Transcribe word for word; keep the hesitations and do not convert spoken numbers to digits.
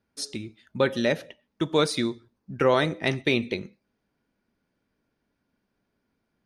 but left to pursue drawing and painting.